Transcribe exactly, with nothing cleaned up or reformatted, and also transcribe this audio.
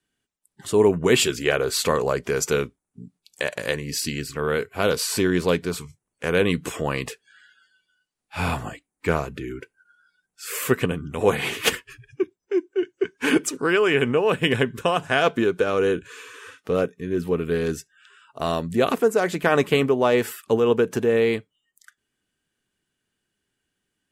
sort of wishes he had a start like this to any season or had a series like this at any point. Oh my God, dude. It's freaking annoying. It's really annoying. I'm not happy about it, but it is what it is. Um, the offense actually kind of came to life a little bit today.